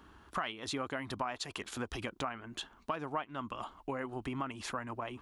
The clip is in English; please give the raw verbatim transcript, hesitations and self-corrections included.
Pray, as you are going to buy a ticket for the Pigott Diamond, buy the right number, or it will be money thrown away.